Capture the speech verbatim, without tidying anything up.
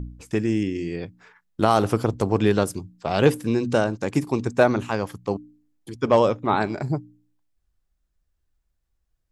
قلت لي لا على فكرة الطابور ليه لازمة، فعرفت ان انت انت اكيد كنت بتعمل حاجة في الطابور، بتبقى واقف معانا.